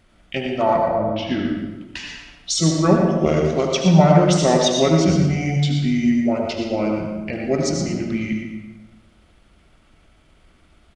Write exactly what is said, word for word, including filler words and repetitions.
and not on two. So real quick, let's remind ourselves, what does it mean to be one-to-one, and what does it mean to be